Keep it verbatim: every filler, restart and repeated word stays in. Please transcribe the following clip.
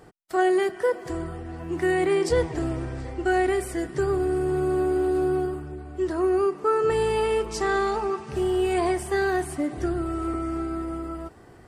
फलक तू गरज तू बरस तू धूप में छाँव की एहसास तू